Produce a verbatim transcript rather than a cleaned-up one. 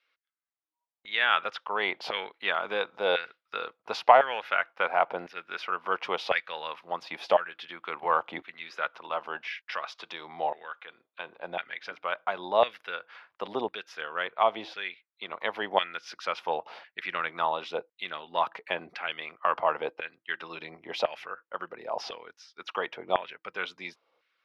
Yeah, that's great. So yeah, the the the the spiral effect that happens at this sort of virtuous cycle of once you've started to do good work, you can use that to leverage trust to do more work, and and and that makes sense. But I love the the little bits there, right? Obviously, you know, everyone that's successful, if you don't acknowledge that, you know, luck and timing are a part of it, then you're deluding yourself or everybody else. So it's it's great to acknowledge it. But there's these